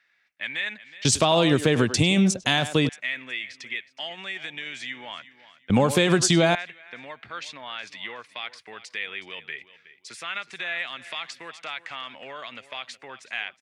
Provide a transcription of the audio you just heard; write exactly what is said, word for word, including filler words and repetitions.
And then just follow your favorite teams, athletes, and leagues to get only the news you want. The more favorites you add, the more personalized your Fox Sports Daily will be. So sign up today on fox sports dot com or on the Fox Sports app.